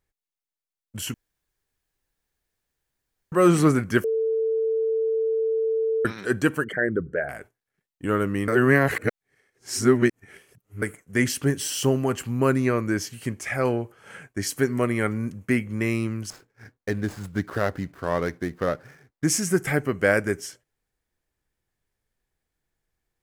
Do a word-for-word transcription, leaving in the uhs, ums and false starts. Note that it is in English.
Super Brothers was a different, a different kind of bad. You know what I mean? So like they spent so much money on this. You can tell they spent money on big names, and this is the crappy product they put out. This is the type of bad that's